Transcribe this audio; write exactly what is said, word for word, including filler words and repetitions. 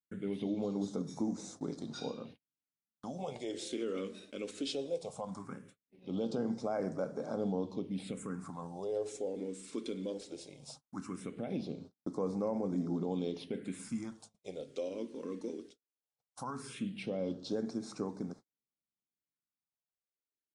There was a woman with a goose waiting for her. The woman gave Sarah an official letter from the vet. The letter implied that the animal could be suffering from a rare form of foot and mouth disease, which was surprising because normally you would only expect to see it in a dog or a goat. First, she tried gently stroking the